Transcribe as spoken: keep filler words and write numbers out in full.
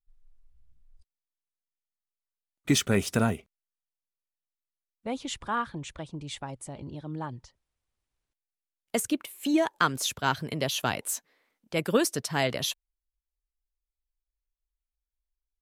Gespräch drei. Welche Sprachen sprechen die Schweizer in ihrem Land? Es gibt vier Amtssprachen in der Schweiz. Der größte Teil der Schweiz